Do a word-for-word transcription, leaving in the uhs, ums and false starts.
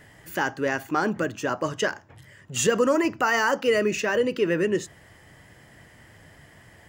सातवें आसमान पर जा पहुंचा जब उन्होंने पाया कि नैमिषारण्य के विभिन्न